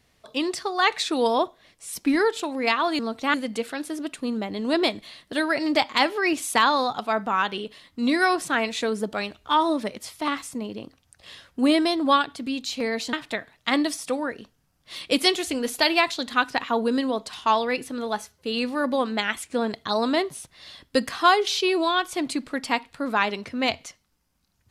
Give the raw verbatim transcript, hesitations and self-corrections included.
intellectual, spiritual reality, looked at the differences between men and women that are written into every cell of our body. Neuroscience shows the brain, all of it. It's fascinating. Women want to be cherished after. End of story. It's interesting. The study actually talks about how women will tolerate some of the less favorable masculine elements because she wants him to protect, provide, and commit.